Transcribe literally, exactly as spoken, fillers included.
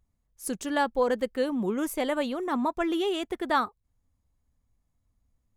சுற்றுலா போறதுக்கு முழு செலவையும் நம்ம பள்ளியே ஏத்துக்குதாம்.